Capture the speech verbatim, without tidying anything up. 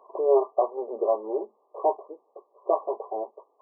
C un avenue du Granier, trente-huit, cinq cent trente,